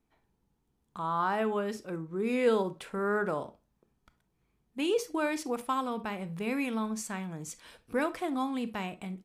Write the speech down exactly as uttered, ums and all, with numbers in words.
I was a real turtle. These words were followed by a very long silence, broken only by an